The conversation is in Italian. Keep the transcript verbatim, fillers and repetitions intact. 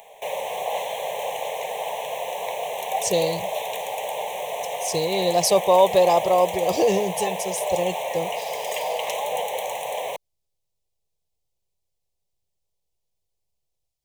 Sì. Sì, la soap opera proprio in senso stretto.